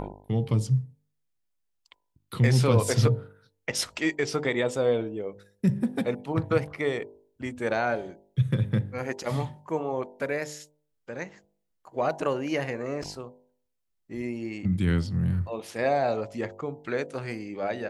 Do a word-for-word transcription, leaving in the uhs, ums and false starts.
¿Cómo pasó? ¿Cómo Eso, pasó? eso, eso, que- eso quería saber yo. El punto es que, literal, nos echamos como tres, tres, cuatro días en eso. Y, Dios mío. o sea, los días completos y vaya.